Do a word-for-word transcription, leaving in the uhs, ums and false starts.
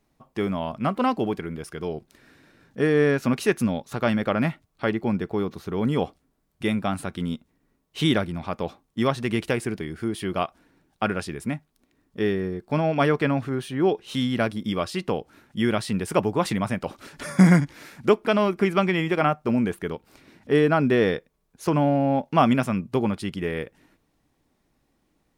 っていうのはなんとなく覚えてるんですけど、えー、その季節の境目からね入り込んでこようとする鬼を玄関先にヒイラギの葉とイワシで撃退するという風習があるらしいですね。えー、この魔除けの風習をヒイラギイワシというらしいんですが、僕は知りませんとどっかのクイズ番組で見たかなと思うんですけど、えー、なんでそのまあ皆さんどこの地域で